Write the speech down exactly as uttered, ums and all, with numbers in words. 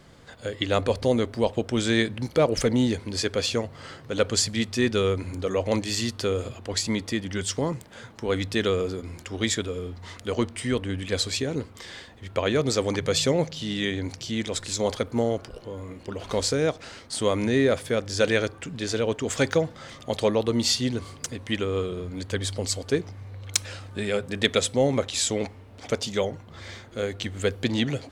Heu, il est important de pouvoir proposer, d'une part aux familles de ces patients, bah, la possibilité de de leur rendre visite, heu, à proximité du lieu de soins pour éviter le tout risque de de rupture du du lien social. Et puis par ailleurs, nous avons des patients qui qui lorsqu'ils ont un traitement pour, heu, pour leur cancer, sont amenés à faire des allers des allers-retours fréquents entre leur domicile et puis le l'établissement de santé. Et heu, des déplacements, bah, qui sont fatigants, heu, qui peuvent être pénibles